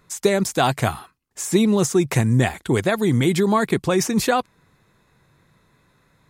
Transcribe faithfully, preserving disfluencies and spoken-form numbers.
Stamps dot com. Seamlessly connect with every major marketplace and shop.